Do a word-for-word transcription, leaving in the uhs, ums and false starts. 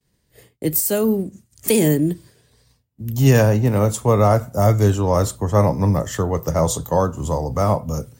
It's so thin. Yeah, you know, it's what I, I visualized. Of course, I don't, I'm not sure what the House of Cards was all about, but